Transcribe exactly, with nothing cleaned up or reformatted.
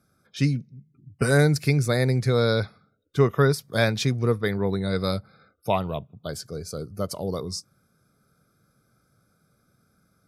She burns King's Landing to a to a crisp, and she would have been rolling over fine rubble, basically. So that's all that was.